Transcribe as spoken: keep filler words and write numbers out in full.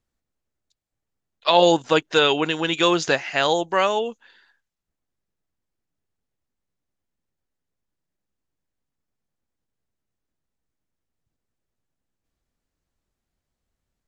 Oh, like the when he, when he goes to hell, bro.